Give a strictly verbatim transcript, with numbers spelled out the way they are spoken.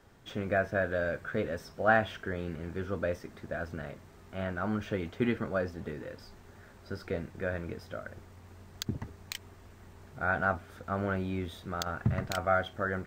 showing you guys how to create a splash screen in Visual Basic two thousand eight, and I'm going to show you two different ways to do this. So let's get, go ahead and get started. Alright, and I've, I'm going to use my antivirus program